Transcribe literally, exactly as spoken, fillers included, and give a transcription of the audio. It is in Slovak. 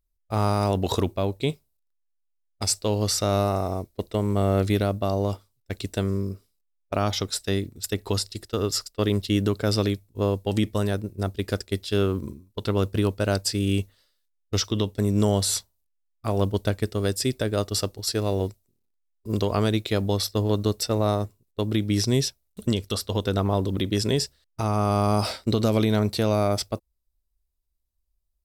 alebo chrupavky. A z toho sa potom vyrábal taký ten prášok z tej, z tej kosti, s ktorým ti dokázali povyplňať, napríklad keď potrebovali pri operácii trošku doplniť nos alebo takéto veci, tak ale to sa posielalo do Ameriky a bol z toho docela dobrý biznis. Niekto z toho teda mal dobrý biznis a dodávali nám tela späť.